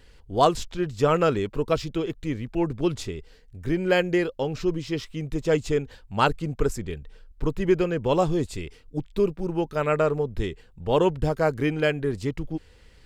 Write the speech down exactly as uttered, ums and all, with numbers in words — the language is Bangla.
ওয়াল স্ট্রিট জার্নালে প্রকাশিত একটি রিপোর্ট বলছে, গ্রিনল্যান্ডের অংশবিশেষ কিনতে চাইছেন মার্কিন প্রেসিডেন্ট। প্রতিবেদনে বলা হয়েছে, উত্তর পূর্ব কানাডার মধ্যে বরফ ঢাকা গ্রিনল্যান্ডের যেটুকু